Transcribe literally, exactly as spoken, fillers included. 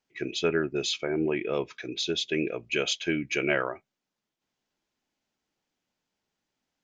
Consider this family of consisting of just two genera.